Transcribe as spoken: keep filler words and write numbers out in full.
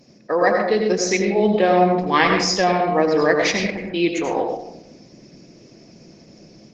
erected the single-domed limestone Resurrection Cathedral.